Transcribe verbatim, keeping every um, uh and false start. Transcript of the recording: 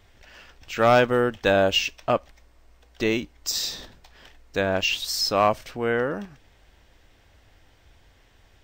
driver dash update dash software